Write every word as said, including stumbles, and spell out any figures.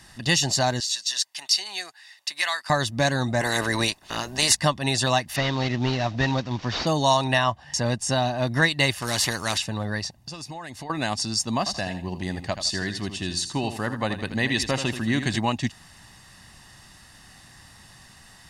Petition side is to just continue to get our cars better and better every week. Uh, these companies are like family to me. I've been with them for so long now. So it's uh, a great day for us here at Roush Fenway Racing. So this morning, Ford announces the Mustang, Mustang will be in the Cup, Cup Series, Series, which is cool for everybody, but maybe especially for you because you won two